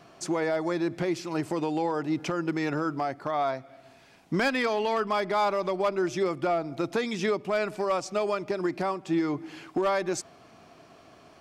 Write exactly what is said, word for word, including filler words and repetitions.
This way I waited patiently for the Lord. He turned to me and heard my cry. Many, O Lord my God, are the wonders you have done. The things you have planned for us, no one can recount to you. Were I to